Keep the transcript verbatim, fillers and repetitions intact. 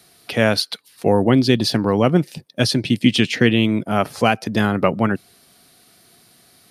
forecast for Wednesday, December eleventh. S and P futures trading uh, flat to down about one or